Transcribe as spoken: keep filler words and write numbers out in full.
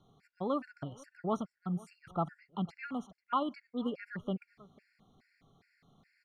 all over the place. Wasn't undiscovered, and to be honest, I'd really ever think